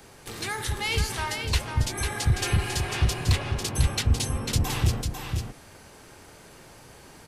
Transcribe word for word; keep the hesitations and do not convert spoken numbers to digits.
Burgemeester.